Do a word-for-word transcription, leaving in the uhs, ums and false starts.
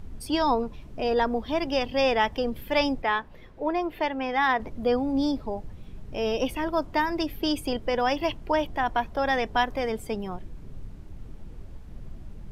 Eh, la mujer guerrera que enfrenta una enfermedad de un hijo. Eh, es algo tan difícil, pero hay respuesta, pastora, de parte del Señor.